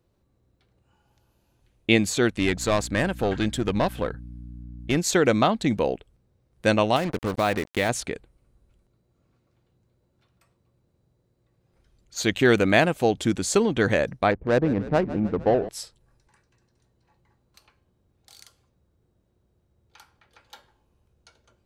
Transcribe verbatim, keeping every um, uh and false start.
Insert the exhaust manifold into the muffler. Insert a mounting bolt, then align the provided gasket. Secure the manifold to the cylinder head by threading and tightening the bolts.